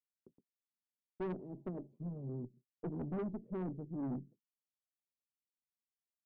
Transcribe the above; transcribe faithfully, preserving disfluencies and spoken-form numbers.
For at that time it will be declared to him